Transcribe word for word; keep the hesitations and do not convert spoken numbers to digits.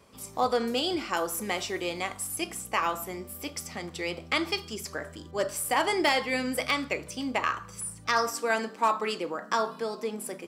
while the main house measured in at six thousand six hundred fifty square feet, with seven bedrooms and thirteen baths. Elsewhere on the property, there were outbuildings like a